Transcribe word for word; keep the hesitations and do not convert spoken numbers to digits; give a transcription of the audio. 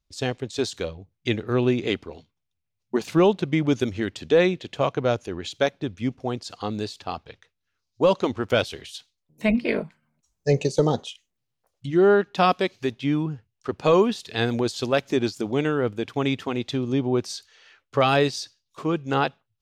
San Francisco in early April. We're thrilled to be with them here today to talk about their respective viewpoints on this topic. Welcome, professors. Thank you. Thank you so much. Your topic that you proposed and was selected as the winner of the twenty twenty-two Leibowitz Prize could not